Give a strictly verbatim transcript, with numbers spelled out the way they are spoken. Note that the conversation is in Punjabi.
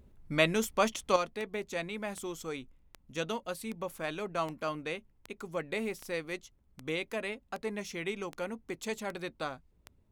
ਮੈਨੂੰ ਸਪੱਸ਼ਟ ਤੌਰ 'ਤੇ ਬੇਚੈਨੀ ਮਹਿਸੂਸ ਹੋਈ ਜਦੋਂ ਅਸੀਂ ਬਫੇਲੋ ਡਾਊਨਟਾਊਨ ਦੇ ਇੱਕ ਵੱਡੇ ਹਿੱਸੇ ਵਿੱਚ ਬੇਘਰੇ ਅਤੇ ਨਸ਼ੇੜੀ ਲੋਕਾਂ ਨੂੰ ਪਿੱਛੇ ਛੱਡ ਦਿੱਤਾ।